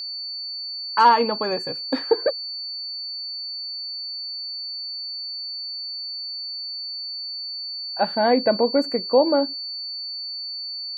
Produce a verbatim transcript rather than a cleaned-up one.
Ay, no puede ser. Ajá, y tampoco es que coma.